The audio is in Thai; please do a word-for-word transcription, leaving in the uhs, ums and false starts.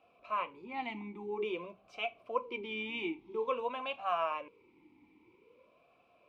ผ่านนี่อะไรมึงดูดิมึงเช็คฟุตดีๆดูก็รู้ว่าแม่งไม่ผ่าน